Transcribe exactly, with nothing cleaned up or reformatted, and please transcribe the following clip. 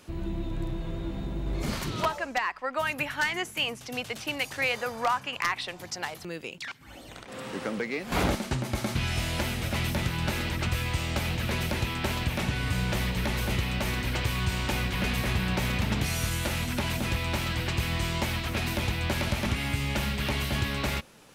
Welcome back. We're going behind the scenes to meet the team that created the rocking action for tonight's movie. You can begin.